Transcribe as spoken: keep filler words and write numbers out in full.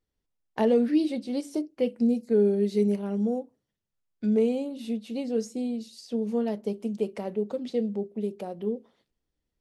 Alors oui, j'utilise cette technique euh, généralement, mais j'utilise aussi souvent la technique des cadeaux. Comme j'aime beaucoup les cadeaux,